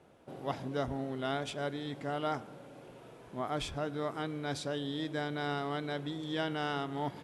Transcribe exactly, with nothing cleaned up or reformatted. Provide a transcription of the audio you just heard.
وحده لا شريك له، وأشهد أن سيدنا ونبينا محمد